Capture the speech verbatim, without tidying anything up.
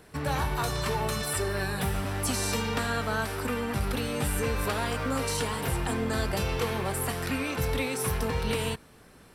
Тишина вокруг призывает молчать, она готова сокрыть преступление.